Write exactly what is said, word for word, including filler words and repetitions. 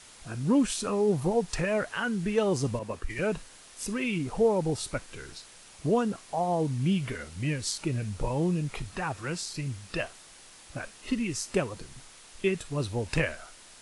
and Rousseau, Voltaire, and Beelzebub appeared, three horrible spectres. One all meagre, mere skin and bone, and cadaverous, seemed death. That hideous skeleton, it was Voltaire.